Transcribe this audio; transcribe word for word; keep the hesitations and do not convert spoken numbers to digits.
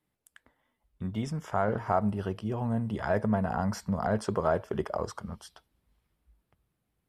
In diesem Fall haben die Regierungen die allgemeine Angst nur allzu bereitwillig ausgenutzt.